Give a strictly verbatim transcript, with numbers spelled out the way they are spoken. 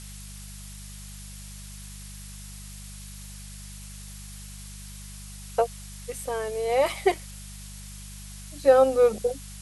Bir saniye. Şu an durdum.